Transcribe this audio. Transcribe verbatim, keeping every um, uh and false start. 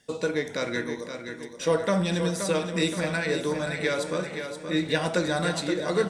सत्तर का एक टारगेट होगा। शॉर्ट टर्म यानी मींस एक महीना या दो महीने के आसपास यहाँ तक जाना चाहिए। अगर